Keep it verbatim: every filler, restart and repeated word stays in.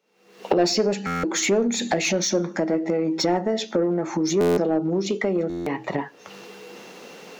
Les seves produccions això són caracteritzades per una fusió de la música i el teatre.